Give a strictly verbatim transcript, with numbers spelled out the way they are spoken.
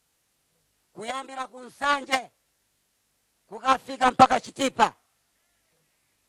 kuyambira kunsanje kukafika mpaka Chitipa